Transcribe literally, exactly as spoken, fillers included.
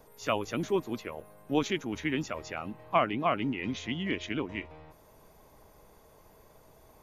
小强说足球，我是主持人小强。二零二零年十一月十六日。